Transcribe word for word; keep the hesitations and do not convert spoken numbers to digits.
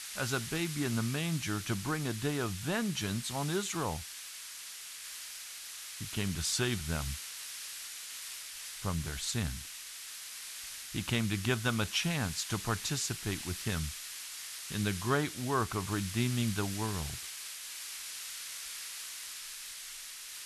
as a baby in the manger to bring a day of vengeance on Israel. He came to save them from their sin. He came to give them a chance to participate with him in the great work of redeeming the world.